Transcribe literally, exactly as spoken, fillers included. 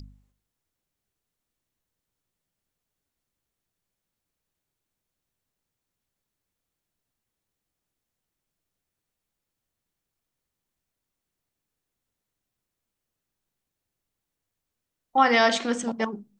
Olha, eu acho que você me deu.